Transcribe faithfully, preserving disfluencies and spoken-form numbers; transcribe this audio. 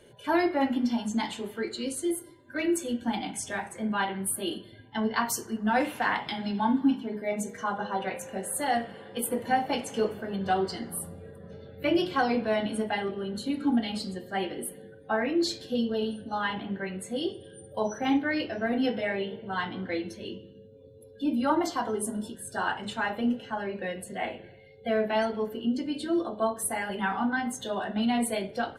Calorie Burn contains natural fruit juices, green tea plant extract and vitamin C, and with absolutely no fat and only one point three grams of carbohydrates per serve, it's the perfect guilt-free indulgence. Venga Calorie Burn is available in two combinations of flavours, orange, kiwi, lime and green tea, or cranberry, aronia berry, lime and green tea. Give your metabolism a kickstart and try Venga Calorie Burn today. They're available for individual or bulk sale in our online store amino z dot